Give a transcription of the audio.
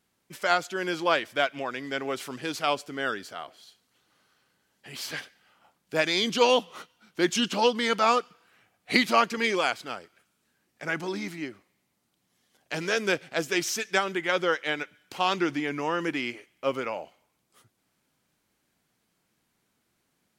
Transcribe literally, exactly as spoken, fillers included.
faster in his life that morning than it was from his house to Mary's house. And he said, that angel that you told me about, he talked to me last night, and I believe you. And then the, as they sit down together and ponder the enormity of it all,